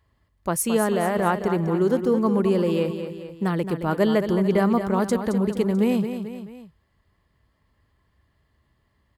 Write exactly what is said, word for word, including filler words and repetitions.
பசியால ராத்திரி முழுதும் தூங்க முடியலையே. நாளைக்கு பகல்ல தூங்கிடாம ப்ராஜெக்ட முடிக்கணுமே.